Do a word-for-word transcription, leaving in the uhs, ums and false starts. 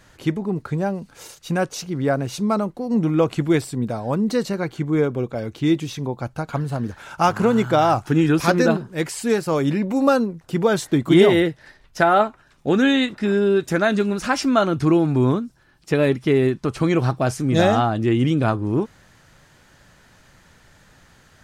기부금 그냥 지나치기 미안해 십만 원 꾹 눌러 기부했습니다. 언제 제가 기부해볼까요? 기회 주신 것 같아 감사합니다. 아 그러니까 아, 분위기 좋습니다. 받은 액수에서 일부만 기부할 수도 있군요. 예. 자 오늘 그 재난지원금 사십만 원 들어온 분 제가 이렇게 또 종이로 갖고 왔습니다. 네? 이제 일 인 가구.